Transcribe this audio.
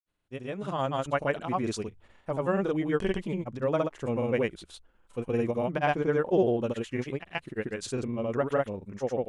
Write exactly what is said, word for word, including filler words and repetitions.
Then the Hans quite obviously have learned that we are picking up their electron waves, for they go back to their old but extremely accurate system of directional control.